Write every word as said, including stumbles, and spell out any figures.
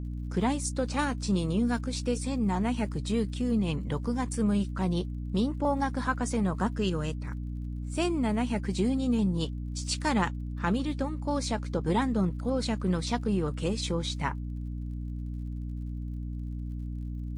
クライストチャーチに入学してせんななひゃくじゅうきゅうねんろくがつむいかに民法学博士の学位を得た。せんななひゃくじゅうにねんに父からハミルトン公爵とブランドン公爵の爵位を継承した。